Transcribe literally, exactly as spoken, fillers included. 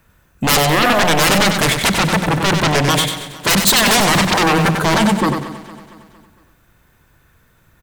நான் ஏழு மணி நேரமா கஷ்டப்பட்டு ப்ரிப்பேர் பண்ண டிஷ் தற்செயலா மருத்துவ வந்து கருகி போகுது.